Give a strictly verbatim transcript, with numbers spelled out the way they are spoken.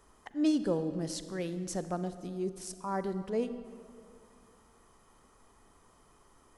"Let me go, Miss Green," said one of the youths ardently.